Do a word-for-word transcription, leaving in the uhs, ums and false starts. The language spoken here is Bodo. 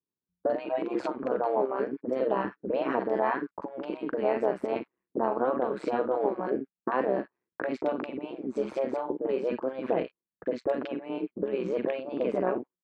ओरैबायदि समफोर दङमोन जेब्ला बे हादोरा खुंगिरि गैयाजासे दावराव दावसियाव दङमोन आरो ख्रीष्टगिबि जिसेजौ नैजिगु निफ्राय ख्रीष्टगिबि ब्रैजिब्रै नि गेजेराव